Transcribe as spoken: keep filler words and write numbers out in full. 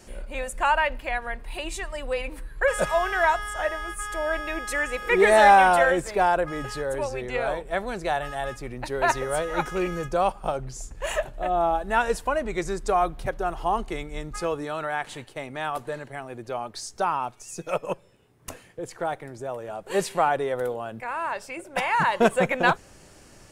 Yeah. He was caught on camera and patiently waiting for his owner outside of a store in New Jersey. Figures yeah, are in New Jersey. It's got to be Jersey, That's what we do. Right? Everyone's got an attitude in Jersey, right? right? Including the dogs. Uh, now, it's funny because this dog kept on honking until the owner actually came out. Then apparently the dog stopped. So it's cracking Roselli up. It's Friday, everyone. Gosh, he's mad. It's like enough.